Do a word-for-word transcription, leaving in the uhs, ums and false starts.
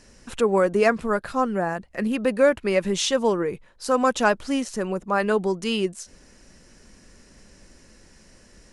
Afterward the Emperor Conrad, and he begirt me of his chivalry, so much I pleased him with my noble deeds.